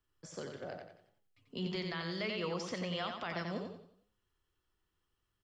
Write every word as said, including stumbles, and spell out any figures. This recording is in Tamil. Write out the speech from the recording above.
சொல்றாரு. இது நல்ல யோசனையா படமும்?